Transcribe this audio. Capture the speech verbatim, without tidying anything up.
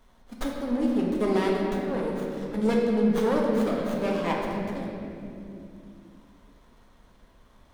He took them with him to the land of toys, and let them enjoy themselves to their heart's content.